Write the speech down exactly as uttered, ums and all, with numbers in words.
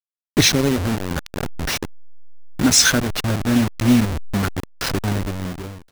اشاره به همون مسخره کردن دین و شدن به